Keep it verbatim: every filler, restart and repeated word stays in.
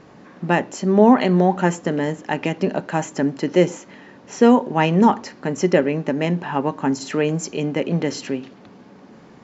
But more and more customers are getting accustomed to this, so why not, considering the manpower constraints in the industry?